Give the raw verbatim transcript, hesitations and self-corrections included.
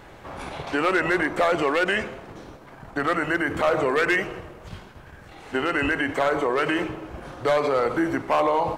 They know they lay the tithes already. They know they lay the tithes already. They know they lay the tithes already. That's uh, this is the parlor.